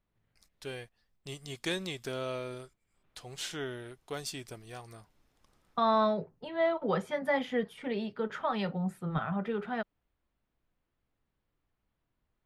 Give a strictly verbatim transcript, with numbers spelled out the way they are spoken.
对，你，你跟你的同事关系怎么样呢？嗯，因为我现在是去了一个创业公司嘛，然后这个创业